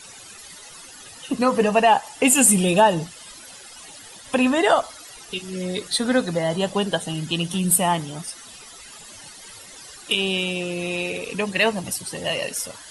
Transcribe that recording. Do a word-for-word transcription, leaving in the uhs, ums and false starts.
No, pero para, eso es ilegal. Primero, eh, yo creo que me daría cuenta si alguien tiene quince años. Eh, no creo que me suceda eso.